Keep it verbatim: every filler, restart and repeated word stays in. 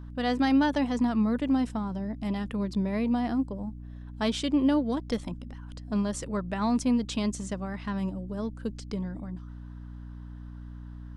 But as my mother has not murdered my father and afterwards married my uncle, I shouldn't know what to think about, unless it were balancing the chances of our having a well-cooked dinner or not.